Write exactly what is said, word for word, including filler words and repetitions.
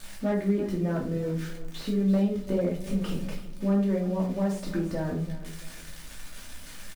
Marguerite did not move. She remained there thinking, wondering what was to be done.